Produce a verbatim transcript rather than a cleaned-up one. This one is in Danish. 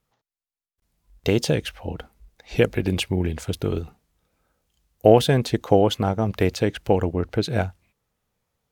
Dataeksport. Her blev det en smule indforstået. Årsagen til, at Kåre snakker om dataeksport og WordPress er,